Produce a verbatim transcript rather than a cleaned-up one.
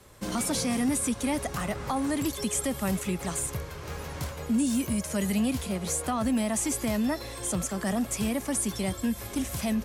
Passasjerenes sikkerhet er det aller viktigste på en flyplass. Nye utfordringer krever stadig mer av systemene som skal garantere for sikkerheten til fem